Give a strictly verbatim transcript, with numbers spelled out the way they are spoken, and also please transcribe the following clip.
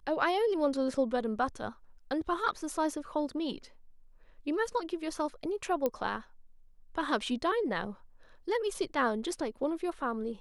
Oh, I only want a little bread and butter, and perhaps a slice of cold meat. You must not give yourself any trouble, Claire. Perhaps you dine now. Let me sit down just like one of your family."